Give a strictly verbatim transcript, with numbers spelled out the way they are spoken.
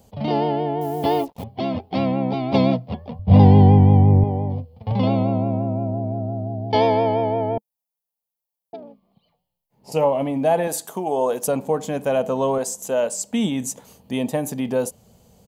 So, I mean, that is cool. It's unfortunate that at the lowest uh, speeds, the intensity does